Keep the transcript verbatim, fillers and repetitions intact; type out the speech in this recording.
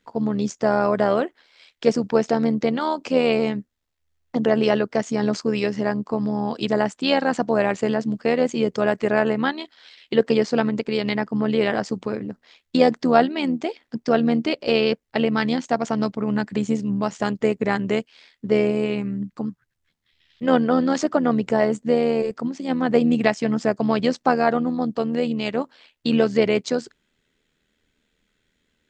comunista orador, que supuestamente no, que en realidad lo que hacían los judíos eran como ir a las tierras, apoderarse de las mujeres y de toda la tierra de Alemania, y lo que ellos solamente querían era como liberar a su pueblo. Y actualmente, actualmente eh, Alemania está pasando por una crisis bastante grande de, mm, ¿cómo? No, no, no es económica, es de, ¿cómo se llama? De inmigración. O sea, como ellos pagaron un montón de dinero y los derechos